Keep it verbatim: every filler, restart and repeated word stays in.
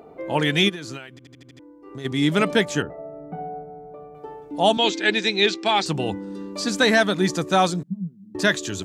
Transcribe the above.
All you need is an idea, maybe even a picture. Almost anything is possible, since they have at least a thousand textures.